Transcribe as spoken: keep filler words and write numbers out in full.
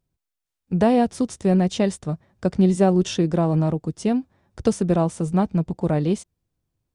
Да и отсутствие начальства как нельзя лучше играло на руку тем, кто собирался знатно покуролесить.